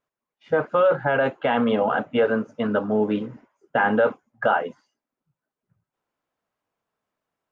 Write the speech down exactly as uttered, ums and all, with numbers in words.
Sheffer had a cameo appearance in the movie "Stand Up Guys".